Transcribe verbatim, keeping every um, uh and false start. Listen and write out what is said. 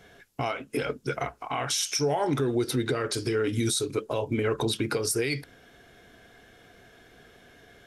uh, are stronger with regard to their use of, of miracles because they